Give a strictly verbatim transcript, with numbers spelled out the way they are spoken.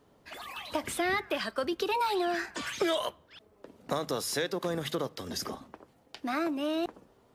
たくさんあって運びきれないの。あんた生徒会の人だったんですか？まあね。